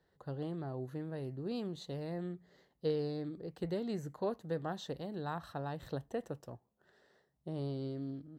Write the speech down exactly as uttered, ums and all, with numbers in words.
מוכרים האהובים והידועים שהם אה, כדי לזכות במה שאין לך עלייך לתת אותו. אה,